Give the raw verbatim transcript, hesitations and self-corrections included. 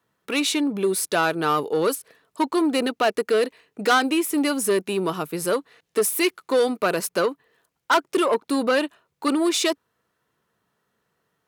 پریشین blue star ناو اوس حکم دِنہٕ پتہٕ کٔر گاندھی سنٛدٮ۪و ذٲتی محٲفِظو تہٕ سکھ قوم پرستو اکہٕ ترٕہ اکتوبر کُنوُہ شیتھ۔